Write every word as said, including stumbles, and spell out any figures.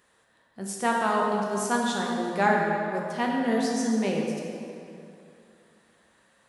and step out into the sunshine of the garden with ten nurses and maids